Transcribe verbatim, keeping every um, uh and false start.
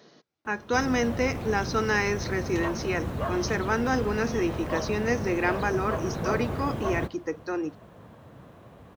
Actualmente, la zona es residencial, conservando algunas edificaciones de gran valor histórico y arquitectónico.